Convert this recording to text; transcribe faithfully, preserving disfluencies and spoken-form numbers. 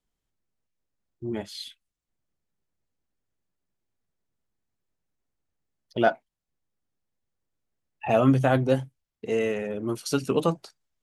ماشي. لا. الحيوان بتاعك ده آه، من فصيلة القطط؟